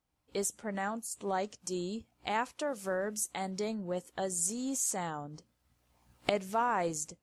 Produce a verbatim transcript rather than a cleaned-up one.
is pronounced like D after verbs ending with a Z sound. Advised